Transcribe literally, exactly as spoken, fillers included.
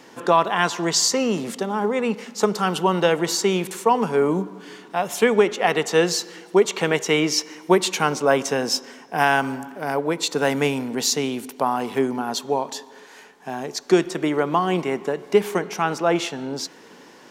God as received. And I really sometimes wonder, received from who, uh, through which editors, which committees, which translators, um, uh, which do they mean received by whom as what? Uh, it's good to be reminded that different translations